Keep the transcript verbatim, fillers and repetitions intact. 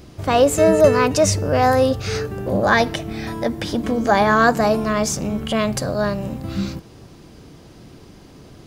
Faces, and I just really like the people they are. They're nice and gentle and